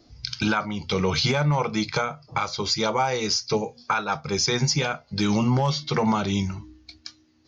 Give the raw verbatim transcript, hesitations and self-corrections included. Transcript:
La mitología nórdica asociaba esto a la presencia de un monstruo marino.